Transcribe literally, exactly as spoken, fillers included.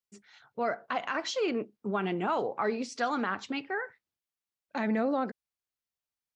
Or I actually want to know, are you still a matchmaker? I'm no longer